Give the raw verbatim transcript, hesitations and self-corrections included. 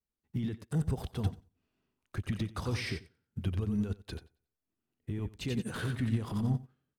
Il est important que tu décroches de bonnes notes et obtiennes régulièrement